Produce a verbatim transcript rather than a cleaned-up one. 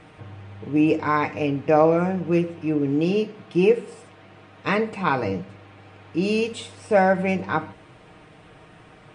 We are endowed with unique gifts and talent, each serving a